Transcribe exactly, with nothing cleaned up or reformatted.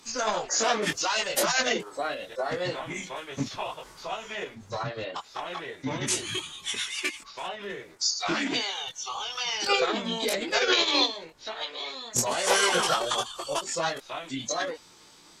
So, Simon, Simon, Simon, Simon, Simon, Simon, stop, Simon, Simon, Simon, Simon, Simon, Simon, Simon, yeah, Simon, Simon, Simon, Simon, Simon, Simon, Simon.